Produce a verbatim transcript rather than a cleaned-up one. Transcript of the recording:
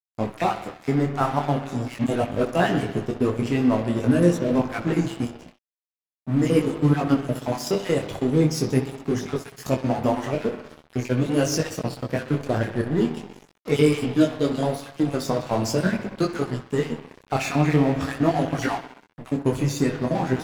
Infatti, che metà anche nella Bretagne, peut-être d'origine mayonnaise, on va appeler ici. Mais le gouvernement français a trouvé que c'était quelque chose d'extrêmement dangereux, que je menaçais sans aucun doute la République, et une ordonnance de mille neuf cent trente-cinq d'autorité a changé mon prénom en Jean. Donc officiellement, je